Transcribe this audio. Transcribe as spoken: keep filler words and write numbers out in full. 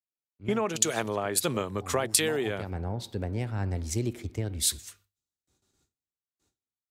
in order to analyze the murmur criteria. En permanence, de manière à analyser les critères du souffle.